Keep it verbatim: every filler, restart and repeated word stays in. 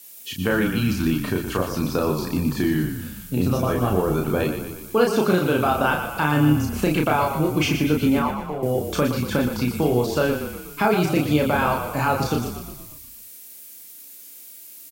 very easily could thrust themselves into, into, into the, the core of the debate. Well, let's talk a little bit about that and think about what we should be looking out for twenty twenty-four. So how are you thinking about how the sort of